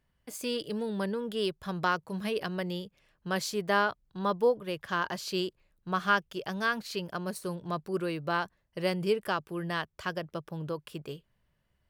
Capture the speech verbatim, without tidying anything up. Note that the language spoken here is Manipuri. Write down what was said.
ꯑꯁꯤ ꯏꯃꯨꯡ ꯃꯅꯨꯡꯒꯤ ꯐꯝꯕꯥꯛ ꯀꯨꯝꯍꯩ ꯑꯃꯅꯤ, ꯃꯁꯤꯗ ꯃꯕꯣꯛ ꯔꯦꯈꯥ ꯑꯁꯤ ꯃꯍꯥꯛꯀꯤ ꯑꯉꯥꯡꯁꯤꯡ ꯑꯃꯁꯨꯡ ꯃꯄꯨꯔꯣꯏꯕ ꯔꯟꯙꯤꯔ ꯀꯥꯄꯨꯔꯅ ꯊꯥꯒꯠꯄ ꯐꯣꯡꯗꯣꯛꯈꯤꯗꯦ꯫